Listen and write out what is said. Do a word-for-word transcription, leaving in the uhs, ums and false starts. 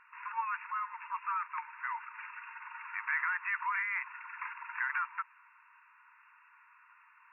И бегайте, курить, когда...